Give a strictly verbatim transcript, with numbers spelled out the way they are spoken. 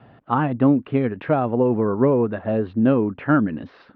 I don't care to travel over a road that has no terminus.